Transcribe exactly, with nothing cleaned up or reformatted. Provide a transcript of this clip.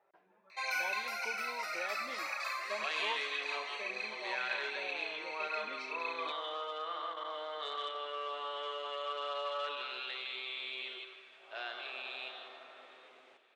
Darling, could you grab me some clothes can be found at the